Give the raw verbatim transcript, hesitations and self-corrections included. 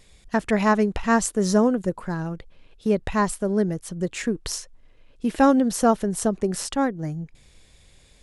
After having passed the zone of the crowd, he had passed the limits of the troops. He found himself in something startling.